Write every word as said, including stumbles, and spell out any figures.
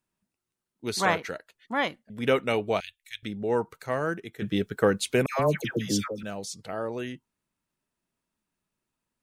with Star right. Trek. Right. We don't know what. It could be more Picard. It could be a Picard spinoff. It could be something else entirely.